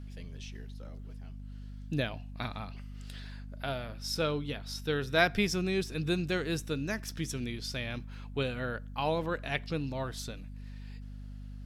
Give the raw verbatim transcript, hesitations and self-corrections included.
thing this year, so with him. No, uh-uh. Uh, so, yes, there's that piece of news, and then there is the next piece of news, Sam, where Oliver Ekman-Larsson